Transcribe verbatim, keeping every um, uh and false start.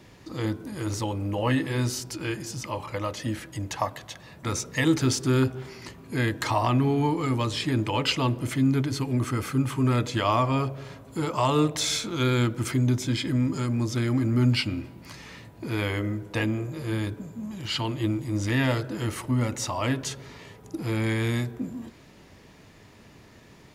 so neu ist, ist es auch relativ intakt. Das älteste Kanu, was sich hier in Deutschland befindet, ist so ungefähr fünfhundert Jahre alt, befindet sich im Museum in München. Ähm, denn äh, schon in, in sehr äh, früher Zeit äh,